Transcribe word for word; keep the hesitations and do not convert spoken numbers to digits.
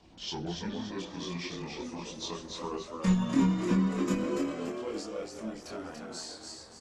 Someone in this position is the first and second threat. Plays the last three times.